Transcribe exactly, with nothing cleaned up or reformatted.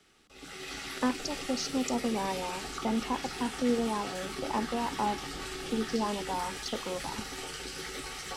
After Krishnadevaraya sent Chhatrapati Rayuru, the Emperor of Vijayanagar took over.